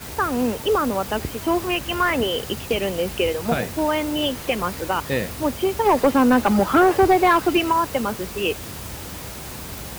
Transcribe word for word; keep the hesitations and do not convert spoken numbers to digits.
普段今の私調布駅前に生きてるんですけれども、はい、公園に来てますが、ええ、もう小さいお子さんなんかもう半袖で遊び回ってますし、